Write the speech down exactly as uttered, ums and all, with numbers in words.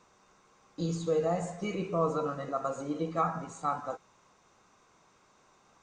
I suoi resti riposano nella basilica di Santa